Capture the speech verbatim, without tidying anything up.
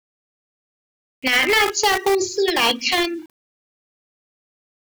拿那家公司来看